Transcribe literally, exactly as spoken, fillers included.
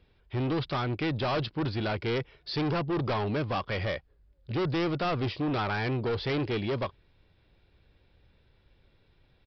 ہندوستان کے جاج پور ضلع کے سنگھاپور گاؤں میں واقع ہے، جو دیوتا وشنو نارائن گوسین کے لیے وقف